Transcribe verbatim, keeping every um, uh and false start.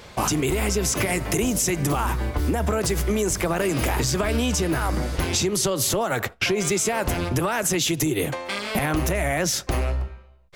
Тимирязевская, тридцать два, напротив Минского рынка. Звоните нам семьсот сорок шестьдесят двадцать четыре. МТС.